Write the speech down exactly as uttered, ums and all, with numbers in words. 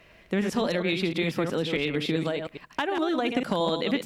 there was this whole interview she was doing Sports Illustrated where she was like, I don't really like the cold. If it's